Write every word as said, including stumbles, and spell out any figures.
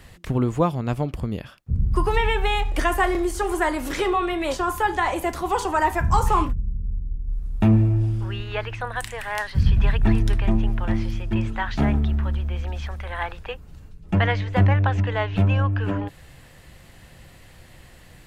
pour le voir en avant-première. Coucou mes bébés, grâce à l'émission vous allez vraiment m'aimer. Je suis un soldat et cette revanche on va la faire ensemble. Oui, Alexandra Ferrer, je suis directrice de casting pour la société Starshine qui produit des émissions de télé-réalité. Voilà, je vous appelle parce que la vidéo que vous...